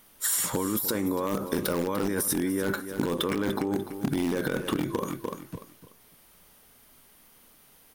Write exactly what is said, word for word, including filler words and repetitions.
Foruzaingoa eta Guardia Zibilak gotorleku bilakaturikoa.